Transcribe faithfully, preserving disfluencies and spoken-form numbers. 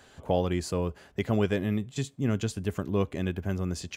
quality, so they come with it, and it just, you know, just a different look, and it depends on the situation.